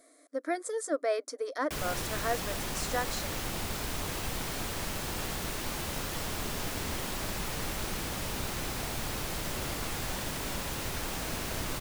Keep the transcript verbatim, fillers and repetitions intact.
The princess obeyed to the utmost her husband's instruction.